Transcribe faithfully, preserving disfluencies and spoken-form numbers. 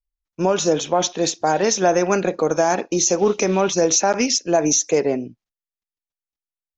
Molts dels vostres pares la deuen recordar i segur que molts dels avis la visqueren.